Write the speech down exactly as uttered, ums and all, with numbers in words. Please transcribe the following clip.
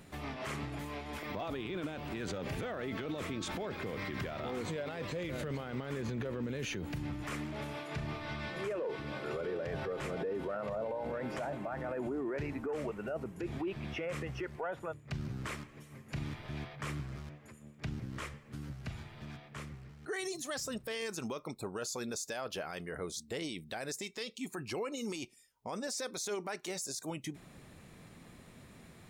Bobby Heenan, that is a very good-looking sport coat you've got on. Yeah, and I paid for mine. Mine isn't government issue. Hello, everybody. Lance Russell and Dave Brown right along ringside. And by golly, we're ready to go with another big week of championship wrestling. Greetings, wrestling fans, and welcome to Wrestling Nostalgia. I'm your host, Dave Dynasty. Thank you for joining me. On this episode, my guest is going to...